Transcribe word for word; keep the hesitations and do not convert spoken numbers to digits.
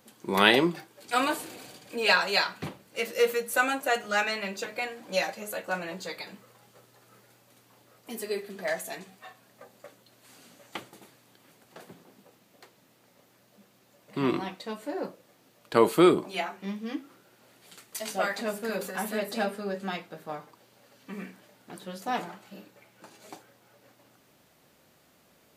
Lime? Almost, yeah, yeah. If if it's someone said lemon and chicken, yeah, it tastes like lemon and chicken. It's a good comparison. Hmm. Like tofu. Tofu? Yeah. Mm-hmm. It's like tofu. I've had tofu with Mike before. Mm-hmm. That's what it's like.